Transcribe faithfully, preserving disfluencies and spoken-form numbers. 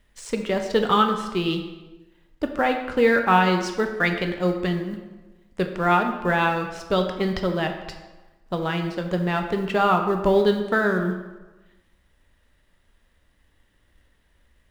suggested honesty. The bright clear eyes were frank and open. The broad brow spelled intellect. The lines of the mouth and jaw were bold and firm.